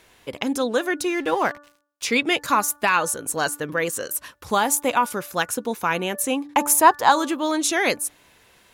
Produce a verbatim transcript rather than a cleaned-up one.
and delivered to your door. Treatment costs thousands less than braces. Plus, they offer flexible financing, accept eligible insurance,